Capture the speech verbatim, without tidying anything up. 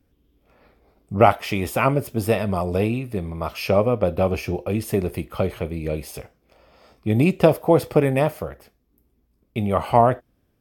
Rak she is amitz beze'em alev im machshava b'davashu oisei lefi koichavi yoiser. You need to, of course, put in effort in your heart